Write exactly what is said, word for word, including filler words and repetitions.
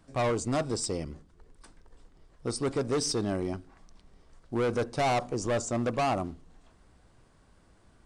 Power is not the same. Let's look at this scenario where the top is less than the bottom.